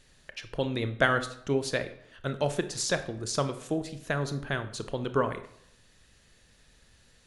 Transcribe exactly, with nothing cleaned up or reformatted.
upon the embarrassed D'Orsay and offered to settle the sum of forty thousand pounds upon the bride.